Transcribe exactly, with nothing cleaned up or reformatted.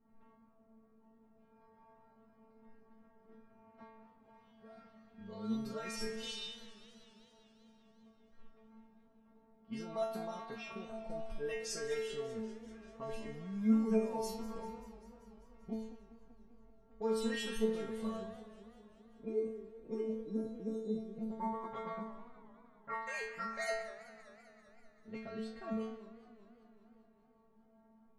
neununddreißig. Diese mathematisch hochkomplexe Rechnung habe ich eben nur herausbekommen. Huch. Oh, das Licht ist runtergefallen. Uh, uh, uh, uh, uh. Lecker Lichtkammer.